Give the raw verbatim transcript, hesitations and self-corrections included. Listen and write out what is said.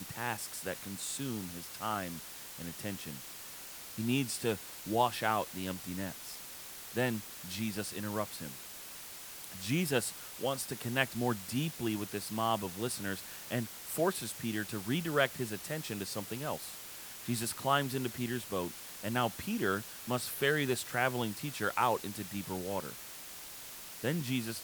tasks that consume his time and attention. He needs to wash out the empty nets. Then Jesus interrupts him. Jesus wants to connect more deeply with this mob of listeners and forces Peter to redirect his attention to something else. Jesus climbs into Peter's boat, and now Peter must ferry this traveling teacher out into deeper water. Then Jesus